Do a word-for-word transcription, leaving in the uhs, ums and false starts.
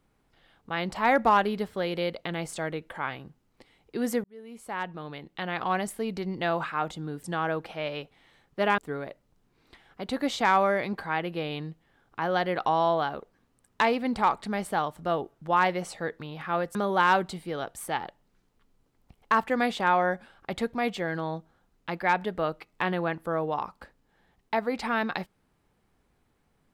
My entire body deflated and I started crying. It was a really sad moment, and I honestly didn't know how to move not okay, that I'm through it. I took a shower and cried again. I let it all out. I even talked to myself about why this hurt me, how it's I'm allowed to feel upset. After my shower, I took my journal, I grabbed a book, and I went for a walk. Every time I